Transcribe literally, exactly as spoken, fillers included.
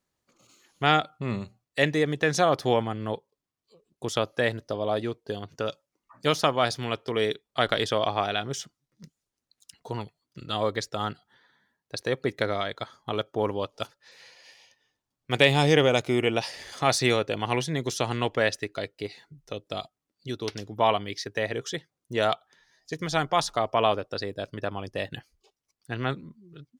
Mä hmm. en tiedä, miten sä oot huomannut, kun sä oot tehnyt tavallaan juttuja, mutta jossain vaiheessa mulle tuli aika iso aha-elämys, kun no oikeastaan tästä ei ole pitkäkään aika, alle puoli vuotta. Mä tein ihan hirveällä kyydillä asioita ja mä halusin niin kuin saada nopeasti kaikki tota, jutut niin kuin valmiiksi ja tehdyksi. Ja sitten mä sain paskaa palautetta siitä, että mitä mä olin tehnyt. Ja mä